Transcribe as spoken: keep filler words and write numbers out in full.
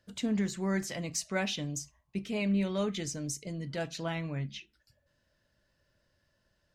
Toonder's words and expressions became neologisms in the Dutch language.